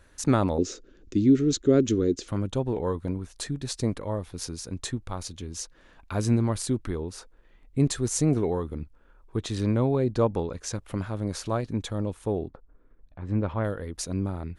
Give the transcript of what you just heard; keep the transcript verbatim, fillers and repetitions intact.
In mammals, the uterus graduates from a double organ with two distinct orifices and two passages, as in the marsupials, into a single organ, which is in no way double except from having a slight internal fold, as in the higher apes and man.